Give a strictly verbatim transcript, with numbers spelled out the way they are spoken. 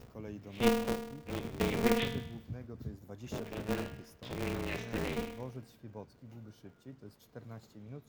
Z kolei do naszego głównego to jest dwadzieścia dwa minuty stąd. Dworzec Świebocki byłby szybciej, to jest czternaście minut,